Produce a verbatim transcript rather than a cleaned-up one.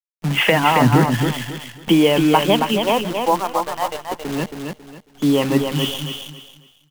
différent un peu. Puis euh, Marianne Rivière, l'histoire abandonnée avec cette film-là. Puis elle me dit